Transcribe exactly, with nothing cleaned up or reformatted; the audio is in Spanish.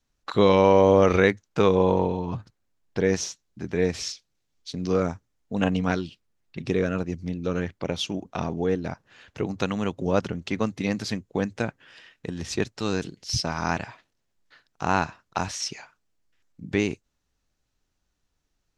Correcto. Tres de tres. Sin duda, un animal que quiere ganar diez mil dólares para su abuela. Pregunta número cuatro. ¿En qué continente se encuentra el desierto del Sahara? A, Asia. B,